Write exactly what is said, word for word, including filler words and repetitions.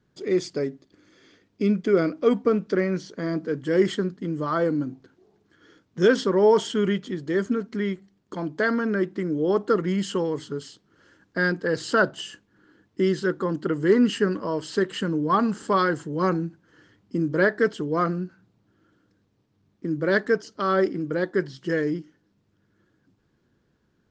estate into an open trench and adjacent environment. This raw sewage is definitely contaminating water resources, and as such is a contravention of section one fifty-one in brackets one, in brackets I, in brackets J,